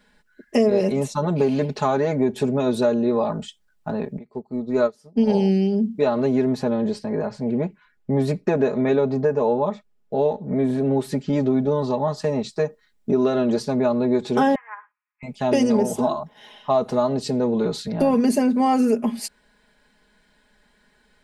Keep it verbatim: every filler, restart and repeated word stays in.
E, Evet. insanı belli bir tarihe götürme özelliği varmış. Hani bir kokuyu duyarsın, o Hmm. bir anda yirmi sene öncesine gidersin gibi. Müzikte de, melodide de o var. O müzi musikiyi duyduğun zaman seni işte yıllar öncesine bir anda götürüp Aynen. kendini Benim o mesela. ha hatıranın içinde buluyorsun yani. Doğru. Mesela Muazzez